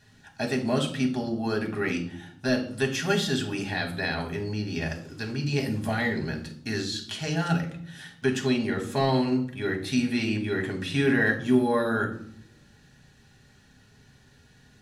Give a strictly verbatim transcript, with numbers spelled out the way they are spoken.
I think most people would agree that the choices we have now in media, the media environment is chaotic. Between your phone, your T V, your computer, your